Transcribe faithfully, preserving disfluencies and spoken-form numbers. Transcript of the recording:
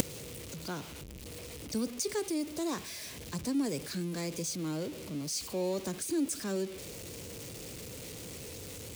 とか、どっちかと言ったら頭で考えてしまう、この思考をたくさん使う